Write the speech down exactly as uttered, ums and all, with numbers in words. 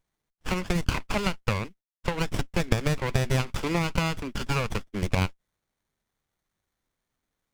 상승이 가팔랐던 서울의 주택 매매 거래량 둔화가 좀 두드러졌습니다.